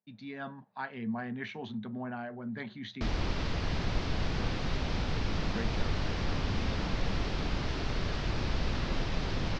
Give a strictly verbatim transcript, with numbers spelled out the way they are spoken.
D M I A, my initials in Des Moines, Iowa. And thank you, Steve. Great job.